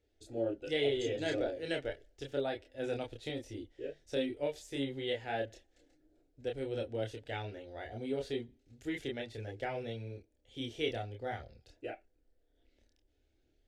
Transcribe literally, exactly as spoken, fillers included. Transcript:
It's more the yeah, yeah, yeah. No, but no, but to feel like as an opportunity. Yeah. So obviously we had the people that worship Gowning, right? And we also briefly mentioned that Gowning he hid underground. Yeah.